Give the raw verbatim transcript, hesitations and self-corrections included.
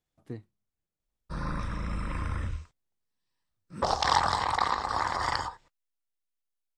Te.